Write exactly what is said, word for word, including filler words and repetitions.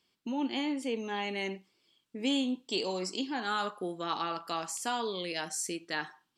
mun ensimmäinen vinkki olisi ihan alkuun vaan alkaa sallia sitä,